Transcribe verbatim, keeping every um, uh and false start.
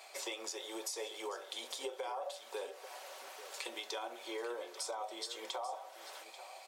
things that you would say you are geeky about that can be done here in Southeast Utah?